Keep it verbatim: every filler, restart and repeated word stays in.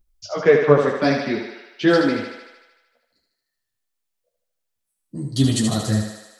Okay, perfect. Thank you. Jeremy. Give me Javonte.